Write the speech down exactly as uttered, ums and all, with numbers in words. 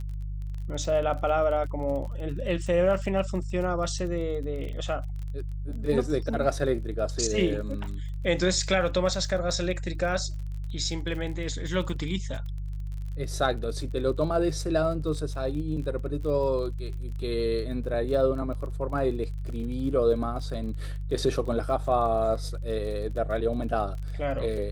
no sé la palabra, como el, el cerebro al final funciona a base de, de o sea... De, no, de cargas eléctricas, sí. sí. De, um... Entonces, claro, toma esas cargas eléctricas y simplemente es, es lo que utiliza. Exacto, si te lo toma de ese lado, entonces ahí interpreto que, que entraría de una mejor forma el escribir o demás en, qué sé yo, con las gafas eh, de realidad aumentada. Claro. Eh,